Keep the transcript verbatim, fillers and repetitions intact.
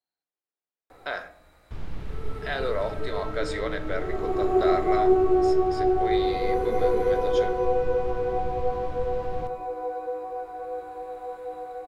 Eh, e allora ottima occasione per ricontattarla, se, se poi, poi me- metterci